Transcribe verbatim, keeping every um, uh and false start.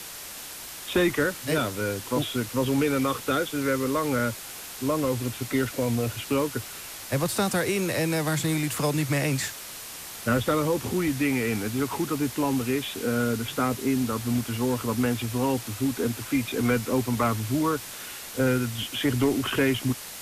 Zeker. Nee. Ja, we, het, was, het was om middernacht thuis, dus we hebben lang, uh, lang over het verkeersplan uh, gesproken. En wat staat daarin en uh, waar zijn jullie het vooral niet mee eens? Nou, er staan een hoop goede dingen in. Het is ook goed dat dit plan er is. Uh, er staat in dat we moeten zorgen dat mensen vooral te voet en te fiets en met openbaar vervoer uh, zich door Oegstgeest moeten